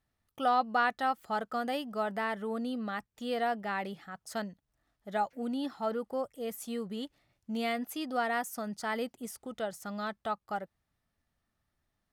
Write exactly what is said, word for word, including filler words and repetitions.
क्लबबाट फर्कँदै गर्दा रोनी मात्तिएर गाडी हाँक्छन् र उनीहरूको एसयुभी न्यान्सीद्वारा सञ्चालित स्कुटरसँग टक्कर खान्छ।